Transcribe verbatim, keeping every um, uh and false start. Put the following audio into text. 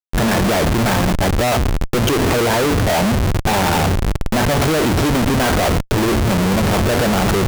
ขนาดใหญ่ขึ้นมานะครับก็เป็นจุดไฮไลท์ของนักท่องเที่ยวอีกที่หนึ่งที่มาเกาะทะลุแห่งนี้นะครับก็จะมาเป็น